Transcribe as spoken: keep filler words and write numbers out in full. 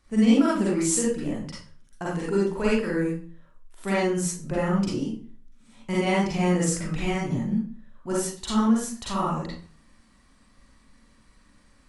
The name of the recipient of the Good Quaker Friend's bounty and Aunt Hannah's companion was Thomas Todd.